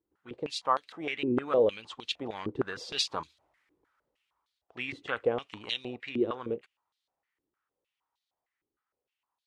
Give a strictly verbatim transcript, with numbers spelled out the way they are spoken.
we can start creating new elements which belong to this system. Please check out the M E P element